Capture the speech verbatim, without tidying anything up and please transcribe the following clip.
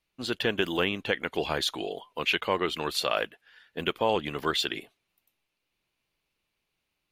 attended Lane Technical High School on Chicago's North Side and DePaul University.